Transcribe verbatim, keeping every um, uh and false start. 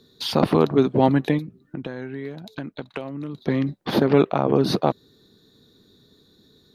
Suffered with vomiting, diarrhea and abdominal pain several hours after.